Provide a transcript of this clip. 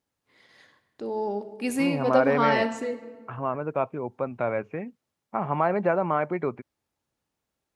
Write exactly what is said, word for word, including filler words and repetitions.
तो किसी नहीं मतलब हमारे हाँ में, ऐसे। हमारे में तो काफी ओपन था वैसे। हाँ हमारे में ज्यादा मारपीट होती